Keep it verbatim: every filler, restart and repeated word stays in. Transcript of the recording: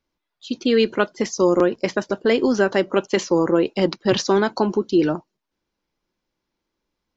Ĉi tiuj procesoroj estas la plej uzataj procesoroj ed persona komputilo.